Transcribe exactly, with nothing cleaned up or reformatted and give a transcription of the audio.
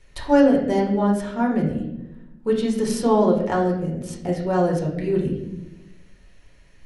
Toilet then wants harmony, which is the soul of elegance as well as of beauty.